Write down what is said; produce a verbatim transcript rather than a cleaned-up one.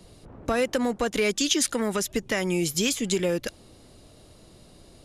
Поэтому патриотическому воспитанию здесь уделяют